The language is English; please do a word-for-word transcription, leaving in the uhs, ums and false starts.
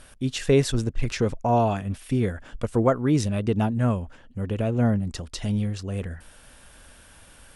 Each face was the picture of awe and fear, but for what reason I did not know, nor did I learn until ten years later.